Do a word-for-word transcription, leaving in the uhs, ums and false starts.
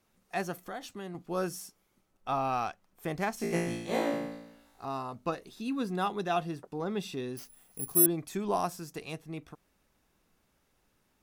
as a freshman was uh, fantastic at the end, uh, but he was not without his blemishes, including two losses to Anthony